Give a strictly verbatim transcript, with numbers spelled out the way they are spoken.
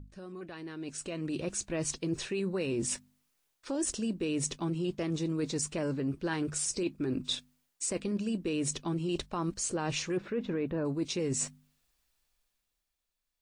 Thermodynamics can be expressed in three ways. Firstly, based on heat engine, which is Kelvin Planck's statement. Secondly, based on heat pump slash refrigerator, which is